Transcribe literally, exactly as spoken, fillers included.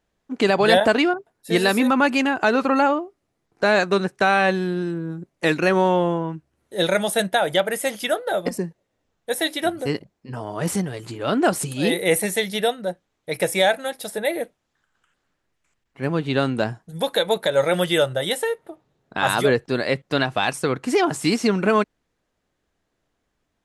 que la pola está ¿Ya? arriba, y Sí, en sí, la sí. misma máquina, al otro lado, está donde está el, el remo. El remo sentado. Ya aparece el Gironda, po. Ese. Es el Gironda. Ese- No, ese no es el Gironda, ¿o sí? Eh, ese es el Gironda. El que hacía Arnold Schwarzenegger. Remo Gironda. Busca, búscalo, remo Gironda. Y ese es, po. Así Ah, yo. pero esto, esto es una farsa. ¿Por qué se llama así? Si es un remo.